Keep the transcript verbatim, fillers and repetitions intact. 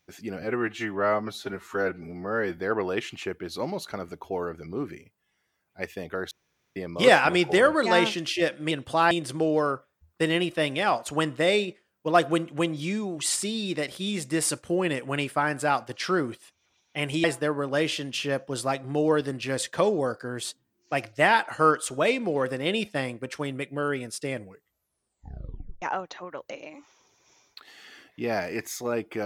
you know, Edward G. Robinson and Fred MacMurray, their relationship is almost kind of the core of the movie, I think. Or the yeah, I mean, core. Their relationship yeah. implies more than anything else. When they, well, like when, when you see that he's disappointed when he finds out the truth, and he, their relationship was like more than just coworkers, like that hurts way more than anything between MacMurray and Stanwyck. Yeah, oh, totally. Yeah, it's like... Uh,